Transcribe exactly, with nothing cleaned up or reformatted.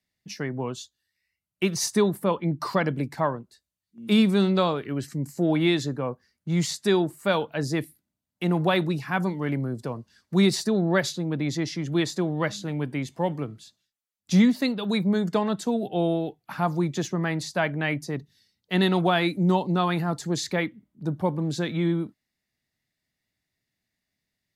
was, it still felt incredibly current. Mm. Even though it was from four years ago, you still felt as if, in a way, we haven't really moved on. We are still wrestling with these issues. We are still wrestling with these problems. Do you think that we've moved on at all, or have we just remained stagnated and, in a way, not knowing how to escape the problems that you...